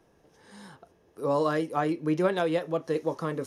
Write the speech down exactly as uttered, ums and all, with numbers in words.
Well, I, I we don't know yet what the what kind of